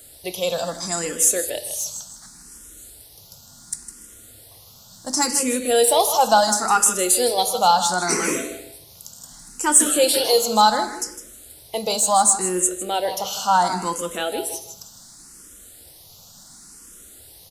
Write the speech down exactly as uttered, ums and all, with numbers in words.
indicator of a paleosurface. The type two paleosalts have values for oxidation and loss lavage that are low. Calcification is moderate, and base loss is moderate to high in both localities.